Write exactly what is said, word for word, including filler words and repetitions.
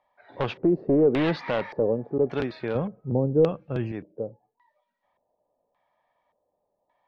Hospici havia estat, segons la tradició, monjo a Egipte.